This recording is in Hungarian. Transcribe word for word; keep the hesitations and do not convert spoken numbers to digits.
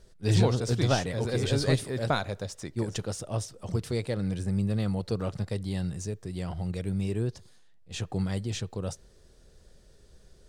Ez most ez friss, várjál, ez, okay, ez, ez, ez egy, egy pár hetes cikk. Jó, ez. Csak azt, azt, hogy fogják ellenőrizni, minden ilyen motorra raknak egy ilyen, ezért, egy ilyen hangerőmérőt, és akkor megy, és akkor azt